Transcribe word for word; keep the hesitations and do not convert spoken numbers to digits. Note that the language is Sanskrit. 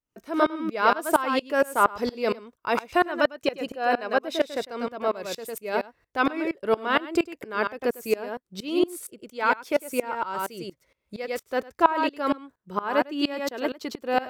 प्रथमं व्यावसायिकसाफल्यम् अष्टनवत्यधिक नवदशशतं तमवर्षस्य तमिळ् रोमान्टिक् नाटकस्य जीन्स् इत्याख्यस्य आसीत्, यत् तत्कालिकं भारतीयचलच्चित्र